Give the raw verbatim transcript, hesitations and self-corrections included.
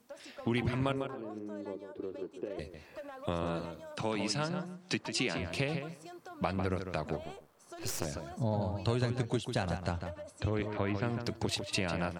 우리 반말하는 거 들었을 때 어, 더 이상 듣지 않게 만들었다고 했어요. 어, 더 이상 듣고 싶지 않았다. 더, 더 이상 듣고 싶지 않았,